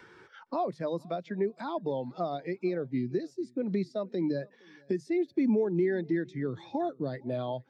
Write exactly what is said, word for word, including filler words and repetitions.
Oh, tell us about your new album uh, interview. This is going to be something that it seems to be more near and dear to your heart right now.